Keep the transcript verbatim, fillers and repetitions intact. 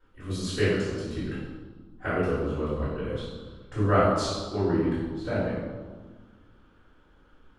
It was his favorite substitute, habit of his was quite bad, to rise or read standing.